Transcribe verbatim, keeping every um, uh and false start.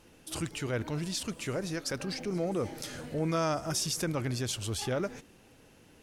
Structurel. Quand je dis structurel, c'est-à-dire que ça touche tout le monde. On a un système d'organisation sociale